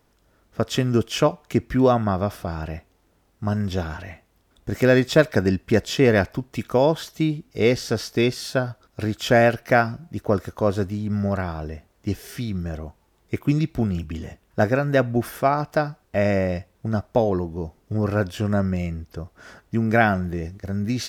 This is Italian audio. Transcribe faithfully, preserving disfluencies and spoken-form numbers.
facendo ciò che più amava fare, mangiare, perché la ricerca del piacere a tutti i costi è essa stessa ricerca di qualche cosa di immorale, di effimero e quindi punibile. La grande abbuffata è un apologo, un ragionamento di un grande, grandissimo